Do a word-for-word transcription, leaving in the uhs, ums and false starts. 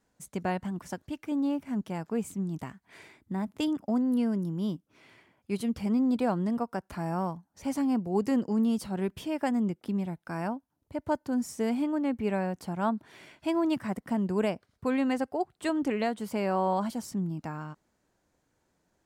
페스티벌 방구석 피크닉 함께하고 있습니다. Nothing on you 님이 요즘 되는 일이 없는 것 같아요. 세상의 모든 운이 저를 피해가는 느낌이랄까요? 페퍼톤스 행운을 빌어요처럼 행운이 가득한 노래 볼륨에서 꼭 좀 들려주세요 하셨습니다.